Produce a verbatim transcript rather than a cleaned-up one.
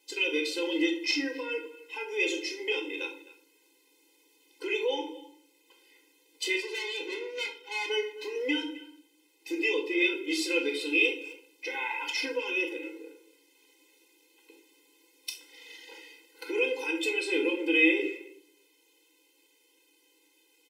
이스라엘 백성은 이제 출발하기 위해서 준비합니다. 그리고 제사장이 음악파를 불면 드디어 어떻게 해요? 이스라엘 백성이 쫙 출발하게 되는 거예요. 그런 관점에서 여러분들이